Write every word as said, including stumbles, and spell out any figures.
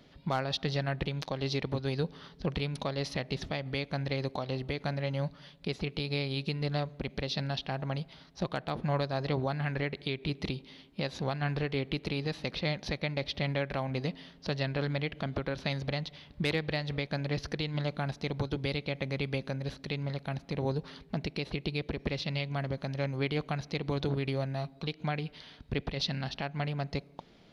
ಭಾಳಷ್ಟು ಜನ dream college ಇರ್ಬೋದು ಇದು. ಸೊ ಡ್ರೀಮ್ ಕಾಲೇಜ್ ಸ್ಯಾಟಿಸ್ಫೈ ಬೇಕಂದರೆ ಇದು ಕಾಲೇಜ್ ಬೇಕಂದರೆ ನೀವು ಕೆ ಸಿ ಟಿಗೆ ಈಗಿನ ದಿನ ಪ್ರಿಪ್ರೇಷನ್ನ ಸ್ಟಾರ್ಟ್ ಮಾಡಿ. ಸೊ ಕಟ್ ಆಫ್ ನೋಡೋದಾದರೆ one hundred eighty three S one hundred eighty three ಇದೆ. ಸೆಕ್ಷನ್ ಸೆಕೆಂಡ್ ಎಕ್ಸ್ಟೆಂಡೆಡ್ ರೌಂಡ್ ಇದೆ. So general merit computer science branch. ಬೇರೆ ಬ್ರಾಂಚ್ ಬೇಕಂದರೆ ಸ್ಕ್ರೀನ್ ಮೇಲೆ ಕಾಣಿಸ್ತಿರ್ಬೋದು, ಬೇರೆ ಕ್ಯಾಟಗರಿ ಬೇಕಂದರೆ ಸ್ಕ್ರೀನ್ ಮೇಲೆ ಕಾಣಿಸ್ತಿರ್ಬೋದು. ಮತ್ತು ಕೆ ಸಿ ಟಿಗೆ ಪ್ರಿಪ್ರೇಷನ್ ಹೇಗೆ ಮಾಡಬೇಕಂದ್ರೆ ಒಂದು ವೀಡಿಯೋ ಕಾಣಿಸ್ತಿರ್ಬೋದು, ವೀಡಿಯೋನ ಕ್ಲಿಕ್ ಮಾಡಿ ಪ್ರಿಪ್ರೇಷನ್ನ ಸ್ಟಾರ್ಟ್ ಮಾಡಿ. ಮತ್ತು